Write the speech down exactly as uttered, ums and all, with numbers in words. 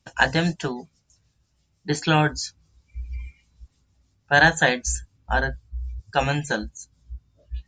attempt to dislodge parasites or commensals.